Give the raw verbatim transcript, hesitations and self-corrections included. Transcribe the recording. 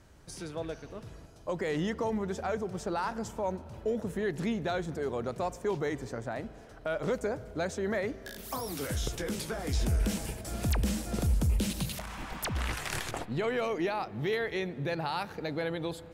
Dus het is wel lekker, toch? Oké, okay, hier komen we dus uit op een salaris van ongeveer drieduizend euro. Dat dat veel beter zou zijn. Uh, Rutte, luister je mee? Anders stemt wijzer. Jojo, ja, weer in Den Haag. En ik ben inmiddels